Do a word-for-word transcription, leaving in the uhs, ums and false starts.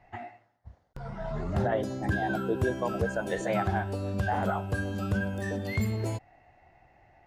Đây, căn nhà nằm phía trước có một cái sân để xe nữa ha, khá rộng.